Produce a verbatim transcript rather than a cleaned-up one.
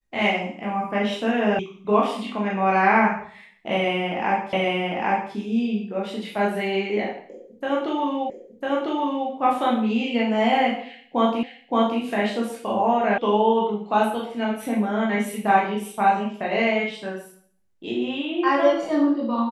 É, é uma festa que gosta de comemorar é, aqui, gosta de fazer eh, tanto, tanto com a família, né, quanto em festas fora, todo, quase todo final de semana as cidades fazem festas e Ah, deve ser muito bom.